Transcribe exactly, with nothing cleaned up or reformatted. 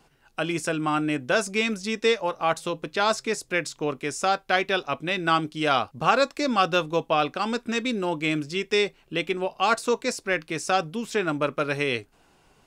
अली सलमान ने दस गेम्स जीते और आठ सौ पचास के स्प्रेड स्कोर के साथ टाइटल अपने नाम किया। भारत के माधव गोपाल कामत ने भी नौ गेम्स जीते, लेकिन वो आठ सौ के स्प्रेड के साथ दूसरे नंबर पर रहे।